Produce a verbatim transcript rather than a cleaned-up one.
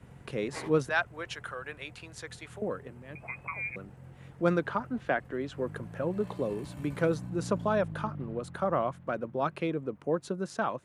case was that which occurred in eighteen sixty-four in Manchester, when the cotton factories were compelled to close because the supply of cotton was cut off by the blockade of the ports of the South